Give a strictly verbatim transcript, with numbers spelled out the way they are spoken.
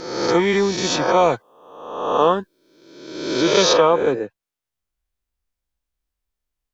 میری اونجا چی کار؟ آن؟ زودش جواب بده.